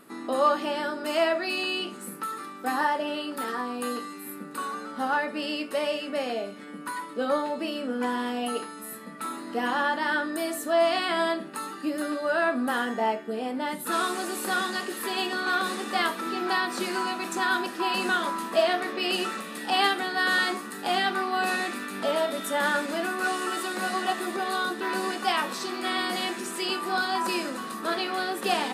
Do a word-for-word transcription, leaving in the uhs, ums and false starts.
Oh, Hail Marys, Friday nights, heartbeat baby, low beam lights. God, I miss when you were mine, back when that song was a song I could sing along without thinking about you every time it came on. Every beat, every line, every word, every time. When a road was a road I could roll on through without wishing that empty seat was you. Money was gas.